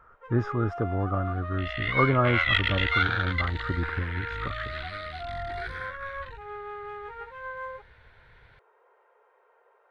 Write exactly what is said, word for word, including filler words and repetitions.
This list of Oregon rivers is organized alphabetically and by tributary structure.